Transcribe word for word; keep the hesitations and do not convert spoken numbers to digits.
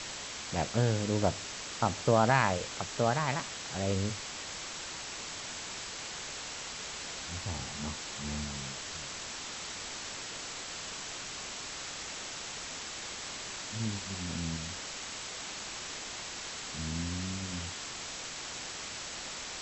แบบเออดูแบบปรับตัวได้ปรับตัวได้ละอะไรอย่างนี้สองเนาะอืมอืมอืมอืมอืม